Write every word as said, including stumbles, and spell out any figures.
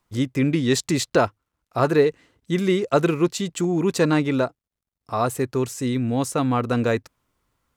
ಈ ತಿಂಡಿ ಎಷ್ಟ್ ಇಷ್ಟ, ಆದ್ರೆ ಇಲ್ಲಿ ಅದ್ರ್ ರುಚಿ ಚೂರೂ ಚೆನಾಗಿಲ್ಲ. ಆಸೆ ತೋರ್ಸಿ ಮೋಸ ಮಾಡ್ದಂಗಾಯ್ತು.